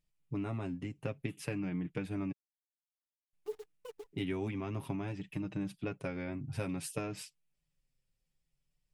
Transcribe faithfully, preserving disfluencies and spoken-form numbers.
Una maldita pizza de nueve mil pesos en la uni- Y yo, uy, mano, ¿cómo vas a decir que no tenés plata, weón? O sea, no estás.